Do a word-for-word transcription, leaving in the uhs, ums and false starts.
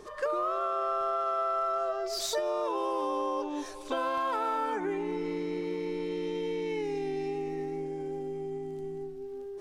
gone so far in.